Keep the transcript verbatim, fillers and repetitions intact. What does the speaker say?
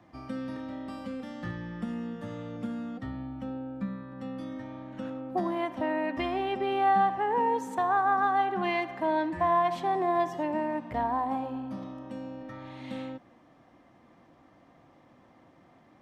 With her baby at her side, with compassion as her guide.